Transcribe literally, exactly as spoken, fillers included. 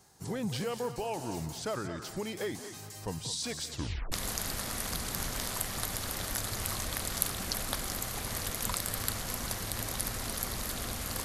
Windjammer Ballroom, Saturday twenty-eighth from six to...